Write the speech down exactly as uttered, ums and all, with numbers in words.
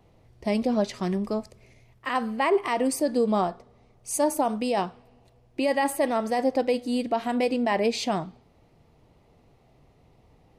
تا اینکه حاج خانم گفت اول عروس و دوماد. ساسان بیا بیا دست نامزدتو بگیر با هم بریم برای شام.